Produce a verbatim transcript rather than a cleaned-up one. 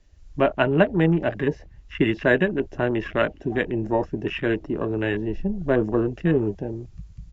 But unlike many others, she decided the time is ripe to get involved with the charity organisation by volunteering with them.